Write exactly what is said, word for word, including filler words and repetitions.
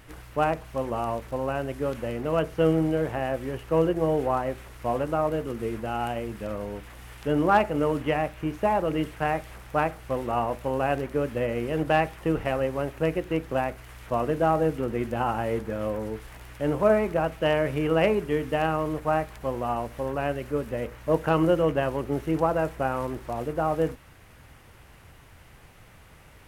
Whack, falal, falanigo day. No, I'd sooner have your scolding old wife fall it all little dee die do. Then like an old jack, he saddled his pack. Whack, falal, falanigo day. And back to hell he went clickety-clack. Fall it all little dee die do. And where he got there, he laid her down. Whack, falal, falanigo day. Oh, come little devils and see what I've found. Fall it all little